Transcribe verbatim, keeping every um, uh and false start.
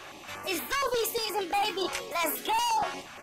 It's Zombie season, baby. Let's go.